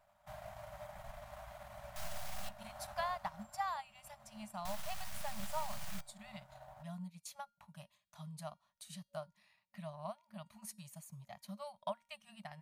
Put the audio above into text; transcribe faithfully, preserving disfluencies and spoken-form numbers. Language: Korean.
이 배추가 남자아이를 상징해서 패백산에서 배추를 며느리 치마폭에 던져주셨던 그런 그런 풍습이 있었습니다. 저도 어릴 때 기억이 나는